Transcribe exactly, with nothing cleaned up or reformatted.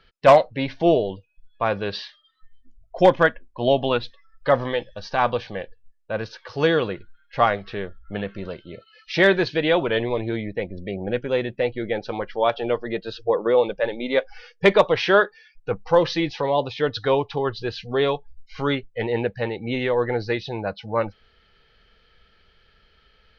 Don't be fooled by this corporate, globalist government establishment that is clearly trying to manipulate you. Share this video with anyone who you think is being manipulated. Thank you again so much for watching. Don't forget to support real independent media. Pick up a shirt. The proceeds from all the shirts go towards this real, free, and independent media organization that's run